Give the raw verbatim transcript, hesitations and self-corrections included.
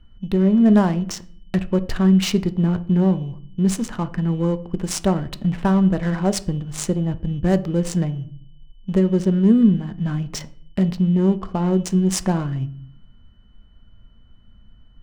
During the night, at what time she did not know, Missus Hockin awoke with a start and found that her husband was sitting up in bed listening. There was a moon that night, and no clouds in the sky.